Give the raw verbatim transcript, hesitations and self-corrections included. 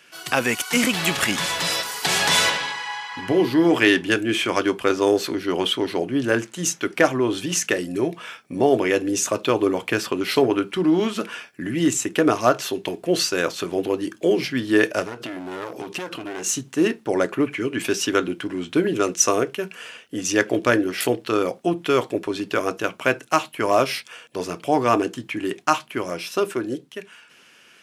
avec Éric Dupri. Bonjour et bienvenue sur Radio Présence où je reçois aujourd'hui l'altiste Carlos Vizcaíno, membre et administrateur de l'Orchestre de Chambre de Toulouse. Lui et ses camarades sont en concert ce vendredi onze juillet à vingt et une heures au Théâtre de la Cité pour la clôture du Festival de Toulouse deux mille vingt-cinq. Ils y accompagnent le chanteur, auteur, compositeur, interprète Arthur H dans un programme intitulé Arthur H Symphonique.